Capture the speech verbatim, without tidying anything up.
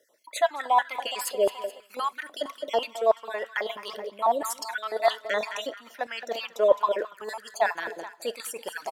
ഇഷ്ടമല്ലാത്ത കേസുകൾക്ക് lubricant I ഡ്രോപ്പുകൾ അല്ലെങ്കിൽ non steroidal anti inflammatory ഡ്രോപ്പുകൾ ഉപയോഗിച്ചാണ് ചികിത്സിക്കുന്നത്.